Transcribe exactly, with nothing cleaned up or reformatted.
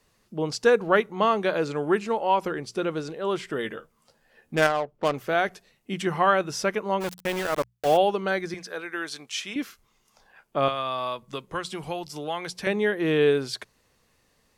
will instead write manga as an original author instead of as an illustrator. Now, fun fact, Ichihara had the second longest tenure out of all the magazine's editors-in-chief. Uh, the person who holds the longest tenure is